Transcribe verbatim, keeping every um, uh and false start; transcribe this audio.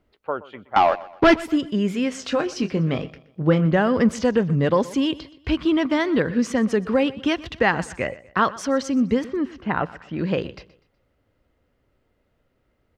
purchasing power. What's the easiest choice you can make? Window instead of middle seat? Picking a vendor who sends a great gift basket? Outsourcing business tasks you hate?